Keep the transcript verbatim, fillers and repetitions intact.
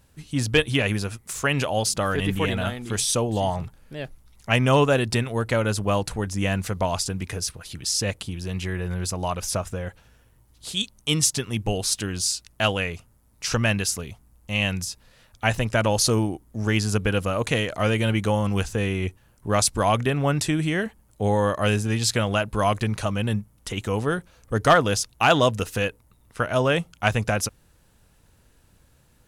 He's been yeah he was a fringe all-star in Indiana for so long. Yeah. I know that it didn't work out as well towards the end for Boston because well, he was sick, he was injured, and there was a lot of stuff there. He instantly bolsters L A tremendously, and I think that also raises a bit of a, okay, are they going to be going with a Russ Brogdon one two here, or are they just going to let Brogdon come in and take over? Regardless, I love the fit for L A. I think that's